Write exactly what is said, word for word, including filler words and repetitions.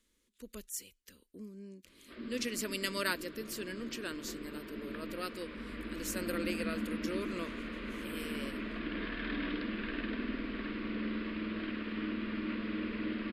pupazzetto. Un... Noi ce ne siamo innamorati, attenzione, non ce l'hanno segnalato loro. L'ha trovato Alessandro Allegra l'altro giorno. E...